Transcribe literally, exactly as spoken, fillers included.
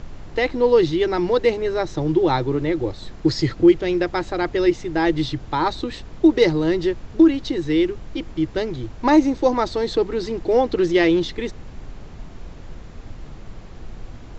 Tecnologia na modernização do agronegócio. O circuito ainda passará pelas cidades de Passos, Uberlândia, Buritizeiro e Pitangui. Mais informações sobre os encontros e a inscrição